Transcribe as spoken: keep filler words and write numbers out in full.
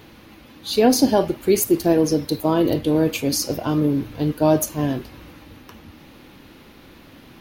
She also held the priestly titles of Divine Adoratrice of Amun and God's Hand.